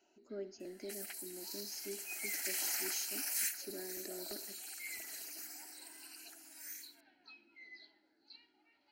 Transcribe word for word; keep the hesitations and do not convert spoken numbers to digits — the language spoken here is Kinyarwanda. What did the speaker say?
uko ugendera ku mugozi wifashisha ikibando ngo